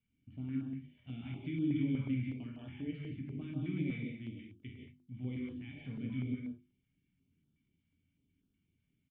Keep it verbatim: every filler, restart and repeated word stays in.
fine. Uh, I do enjoy when things are altruistic. If I'm doing a, a voice text or I'm doing